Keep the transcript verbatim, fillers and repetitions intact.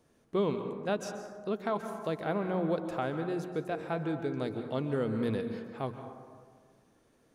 Boom. That's, look how, like, I don't know what time it is, but that had to have been like under a minute. How